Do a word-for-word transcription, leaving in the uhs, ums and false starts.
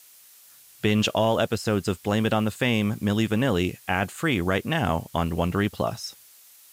Binge all episodes of Blame It on the Fame, Milli Vanilli, ad-free right now on Wondery Plus.